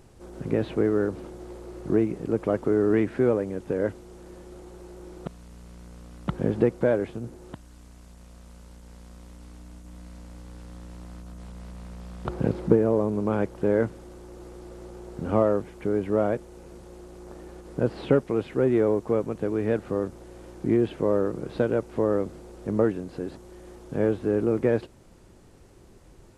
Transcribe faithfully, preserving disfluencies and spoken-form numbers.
I guess we were, re it looked like we were refueling it there. There's Dick Patterson. That's Bill on the mic there. And Harv to his right. That's surplus radio equipment that we had for, we used for, set up for emergencies. There's the little gas.